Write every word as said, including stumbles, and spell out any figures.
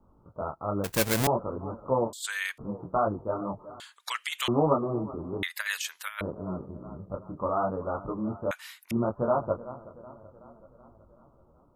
al terremoto, alle due scosse principali che hanno colpito nuovamente l'Italia centrale, in particolare la provincia di Macerata.